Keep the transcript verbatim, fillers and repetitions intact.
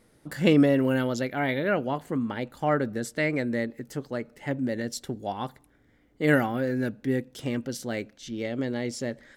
came in when I was like, all right, I gotta walk from my car to this thing, and then it took like ten minutes to walk, you know, in a big campus like G M, and I said,